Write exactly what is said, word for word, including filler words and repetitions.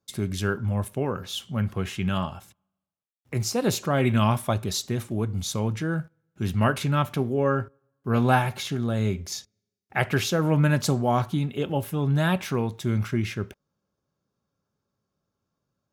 to exert more force when pushing off. Instead of striding off like a stiff wooden soldier who's marching off to war, relax your legs. After several minutes of walking, it will feel natural to increase your pace.